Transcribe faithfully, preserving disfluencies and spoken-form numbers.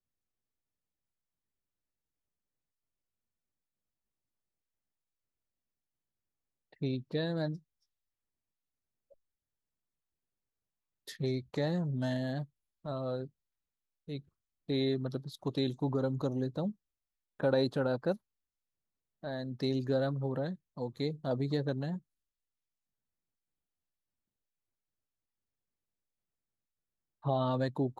ठीक है मैं ठीक है मैं अ, एक ते, मतलब इसको तेल को गरम कर लेता हूँ, कढ़ाई चढ़ाकर। एंड तेल गरम हो रहा है। ओके, अभी क्या करना है? हाँ, मैं कुक